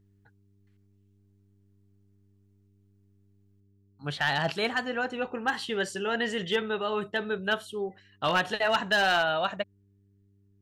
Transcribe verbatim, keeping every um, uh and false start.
مش ه... هتلاقيه لحد دلوقتي بياكل محشي، بس اللي هو نزل جيم بقى واهتم بنفسه. او هتلاقي واحده واحده